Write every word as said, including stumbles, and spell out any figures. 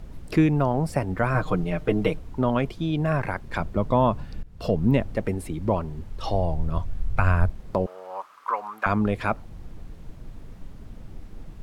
คือน้องแซนดราคนเนี้ยเป็นเด็กน้อยที่น่ารักครับแล้วก็ผมเนี่ยจะเป็นสีบรอนซ์ทองเนาะตาโตกลมดำเลยครับ